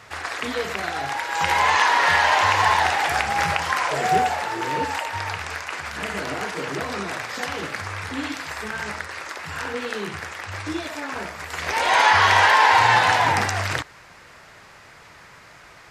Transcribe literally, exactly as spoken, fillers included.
Viele da. Also, warte, noch einmal. Schau. Ich sag Harry. Ihr sagt.